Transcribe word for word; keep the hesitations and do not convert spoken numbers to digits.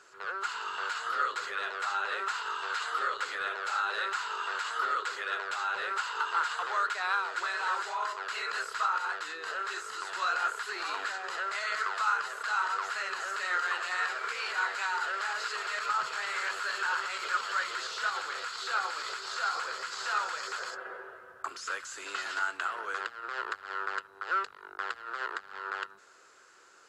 Girl, look at that body. Girl, look at that body. Girl, look at that body. I work out when I walk in the spot. This is what I see. Everybody stops and is staring at me. I got passion in my pants and I ain't afraid to show it, show it, show it, show it. I'm sexy and I know it.